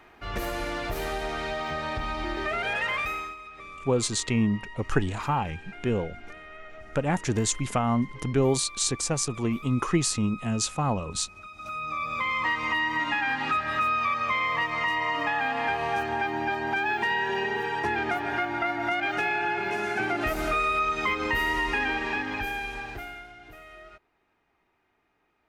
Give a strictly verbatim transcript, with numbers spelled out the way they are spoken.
Was esteemed a pretty high bill. But after this, we found the bills successively increasing as follows.